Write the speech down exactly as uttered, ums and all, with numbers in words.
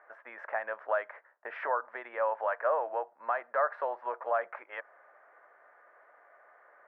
these kind of like this short video of like, oh, what might Dark Souls look like if